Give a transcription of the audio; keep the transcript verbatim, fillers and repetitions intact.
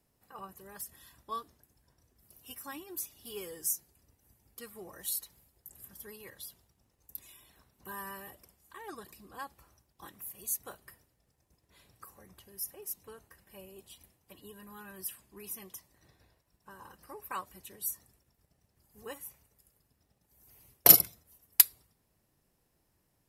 Oh, with the rest. Well, he claims he is divorced for three years. But I looked him up on Facebook. According to his Facebook page, and even one of his recent uh, profile pictures with